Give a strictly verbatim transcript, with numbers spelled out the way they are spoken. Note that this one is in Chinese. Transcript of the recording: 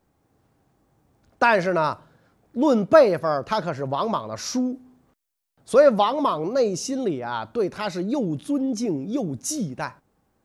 但是呢，论辈分，他可是王莽的叔，所以王莽内心里啊，对他是又尊敬又忌惮。